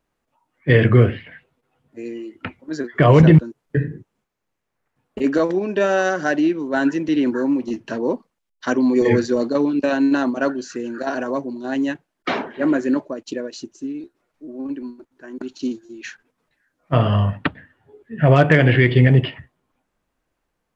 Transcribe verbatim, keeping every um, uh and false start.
Ergo. Eh komeze gahunda e gahunda hari bubanze indirimbo yo mu gitabo hari umuyobozi wa gahunda namara gusenga arabaha umwanya yamaze no kwakira abashyitsi ubundi mutangira ikigisho. Ah abateganijwe kingana iki?